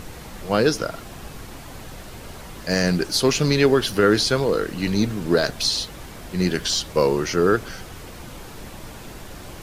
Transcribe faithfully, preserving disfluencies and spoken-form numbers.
Why is that? And social media works very similar. You need reps. You need exposure.